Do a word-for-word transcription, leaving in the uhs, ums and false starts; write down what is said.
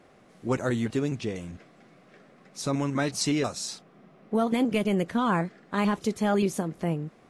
What are you doing, Jane? Someone might see us. Well then get in the car, I have to tell you something.